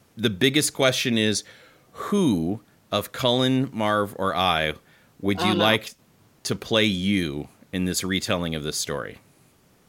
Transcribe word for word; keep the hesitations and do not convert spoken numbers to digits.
The biggest question is, who of Cullen, Marv, or I would you oh, no. like to play you in this retelling of this story?